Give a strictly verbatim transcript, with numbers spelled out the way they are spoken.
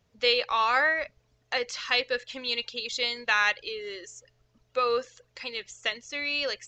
they are a type of communication that is both kind of sensory, like